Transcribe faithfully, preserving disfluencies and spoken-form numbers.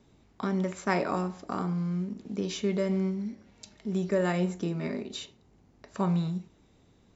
on the side of um they shouldn't legalise gay marriage for me